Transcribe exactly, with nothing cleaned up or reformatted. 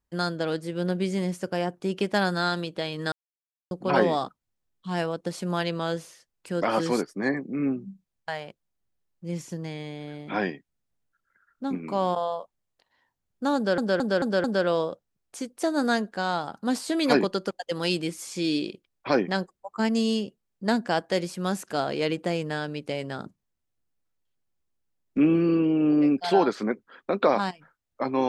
なんだろう、自分のビジネスとかやっていけたらな、みたいなとこはい。ろは、はい、私もあります。共ああ、通し、そうですね。うん。はい、ですね。はい。なんうん。か、なんだろう、なんだろう、なんだろう、なんだろう、ちっちゃななんか、まあ趣味はい。のこととかでもいいですし、はい。なんか他になんかあったりしますか？やりたいな、みたいな。うーん、これから。そうですね。なんか、はい。あの、